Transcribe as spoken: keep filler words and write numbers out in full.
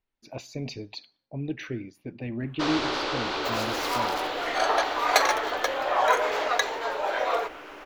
are centered on the trees that they regularly exploit in this spot.